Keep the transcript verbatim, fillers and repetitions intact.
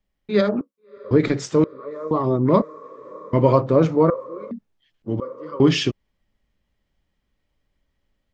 هي أوي، وهي كانت استوت معايا أوي على النار، ما باغطّيهاش بورق فويل وبادّيها وِش